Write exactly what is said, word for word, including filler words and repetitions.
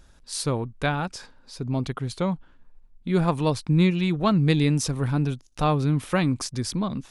So that, said Monte Cristo, you have lost nearly one million seven hundred thousand francs this month.